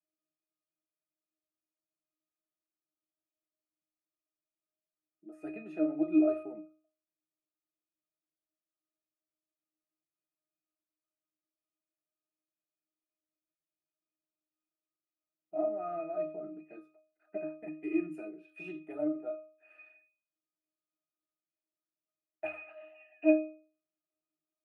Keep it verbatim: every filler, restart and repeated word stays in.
بس اكيد مش هيبقى موجود للايفون. اه ما الايفون اللي كسب. انسى، مفيش الكلام ده.